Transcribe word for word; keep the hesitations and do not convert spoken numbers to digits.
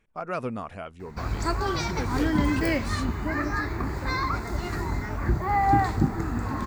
I'd rather not have your money.